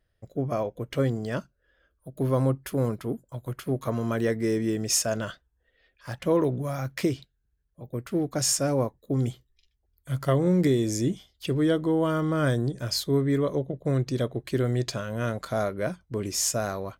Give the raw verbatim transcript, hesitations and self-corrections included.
nkuba okutonnya okuva mu ttuntu okutuuka mu malya g'ebyemisana ate olugwake okutuuka ssaawa kkumi. Akawungeezi kibuyaga ow'amaanyi asuubirwa okukuntira ku kilomita nga nkaaga buli ssaawa.